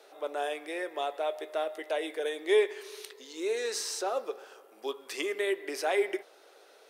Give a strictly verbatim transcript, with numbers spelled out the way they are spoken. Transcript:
बनाएंगे, माता पिता पिटाई करेंगे, ये सब बुद्धि ने डिसाइड